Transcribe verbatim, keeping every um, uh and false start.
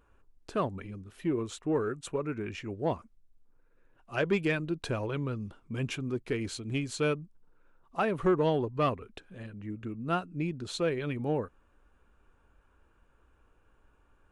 Tell me in the fewest words what it is you want." I began to tell him and mentioned the case, and he said, "I have heard all about it, and you do not need to say any more."